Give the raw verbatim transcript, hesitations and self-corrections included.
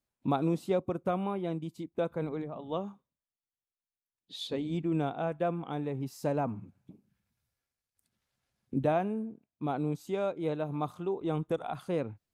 manusia pertama yang diciptakan oleh Allah, Sayyiduna Adam alaihissalam. Dan manusia ialah makhluk yang terakhir